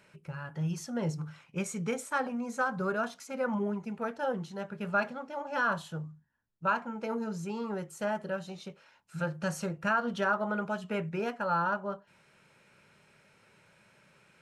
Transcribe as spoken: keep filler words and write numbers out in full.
Obrigada, é isso mesmo. Esse dessalinizador eu acho que seria muito importante, né? Porque vai que não tem um riacho, vai que não tem um riozinho, etcétera. A gente va- tá cercado de água, mas não pode beber aquela água.